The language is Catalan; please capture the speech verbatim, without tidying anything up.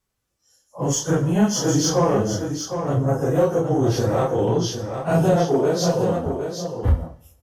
Els camions que discorren amb material que pugui generar pols han d'anar coberts amb lona.